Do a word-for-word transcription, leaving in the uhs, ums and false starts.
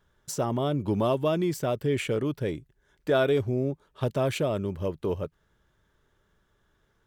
સામાન ગુમાવવાની સાથે શરૂ થઈ ત્યારે હું હતાશા અનુભવતો હતો.